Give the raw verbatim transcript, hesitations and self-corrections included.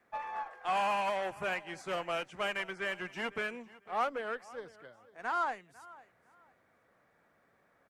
Oh, thank you so much. My name is Andrew Jupin. I'm Eric Siska. And I'm